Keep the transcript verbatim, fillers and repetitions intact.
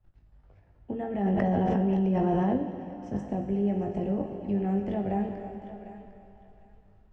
Una branca de la família Abadal s'establí a Mataró i una altra branca